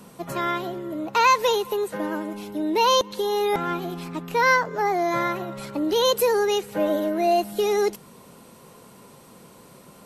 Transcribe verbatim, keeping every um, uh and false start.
The time when everything's wrong, you make it right. I come alive, I need to be free with you.